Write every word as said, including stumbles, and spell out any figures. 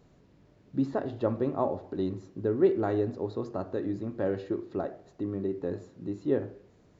besides jumping out of planes the Red Lions also started using parachute flight simulators this year